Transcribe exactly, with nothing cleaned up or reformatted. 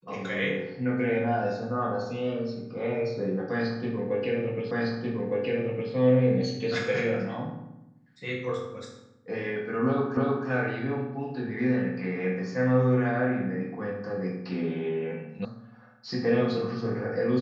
Ok. eh, no creo en nada de eso, no, la ciencia, que eso, y me pueden discutir con cualquier otra persona, pueden discutir con cualquier otra persona y me sentiré superior, ¿no? Sí, por supuesto. Eh, pero luego, luego, claro, llegué a un punto en mi vida en el que empecé a madurar y me di cuenta de que, ¿no? Sí tenemos el uso del, el uso